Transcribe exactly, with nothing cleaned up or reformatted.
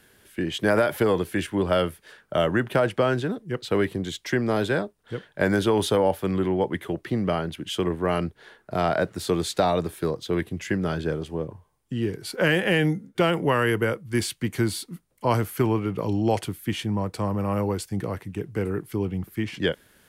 fish. Now, that fillet of fish will have uh, rib cage bones in it, yep. so we can just trim those out. Yep. And there's also often little what we call pin bones, which sort of run uh, at the sort of start of the fillet, so we can trim those out as well. Yes, and, and don't worry about this because I have filleted a lot of fish in my time and I always think I could get better at filleting fish. Yeah.